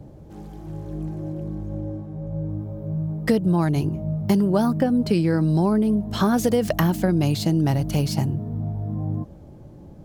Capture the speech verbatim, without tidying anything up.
Good morning, and welcome to your morning positive affirmation meditation.